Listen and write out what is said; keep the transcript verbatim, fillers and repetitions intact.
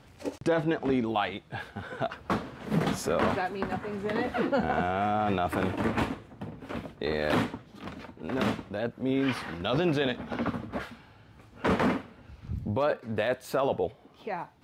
Definitely light. So. Does that mean nothing's in it? Ah, uh, nothing. Yeah. No, that means nothing's in it. But that's sellable. Yeah.